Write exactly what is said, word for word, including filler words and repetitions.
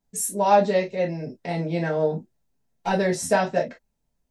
logic and, and, you know, other stuff that